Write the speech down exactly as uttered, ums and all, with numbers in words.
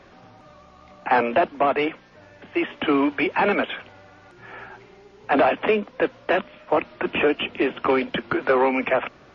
and that body ceased to be animate. And I think that that's what the Church is going to, the Roman Catholic